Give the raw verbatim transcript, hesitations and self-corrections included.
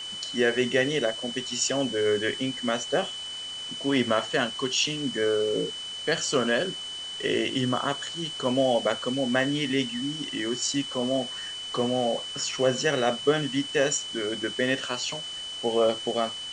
qui avait gagné la compétition de, de Ink Master. Du coup, il m'a fait un coaching euh, personnel et il m'a appris comment, bah, comment manier l'aiguille et aussi comment, comment choisir la bonne vitesse de, de pénétration pour, euh, pour un